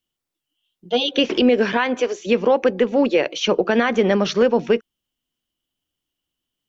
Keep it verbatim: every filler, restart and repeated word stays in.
Деяких іммігрантів з Європи дивує, що у Канаді неможливо виконати